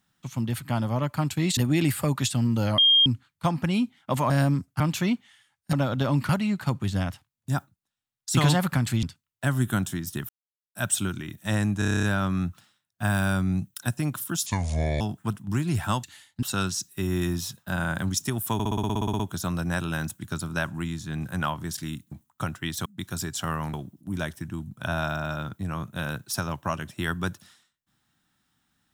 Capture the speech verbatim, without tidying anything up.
from different kind of other countries. They really focused on their own company of um, country. And their own, how do you cope with that? Yeah. So because every country is Every country is different. Absolutely. And uh, um, um, I think, first of all, what really helps us is, uh, and we still focus on the Netherlands because of that reason, and obviously country, so because it's our own, we like to do, uh, you know, uh, sell our product here. But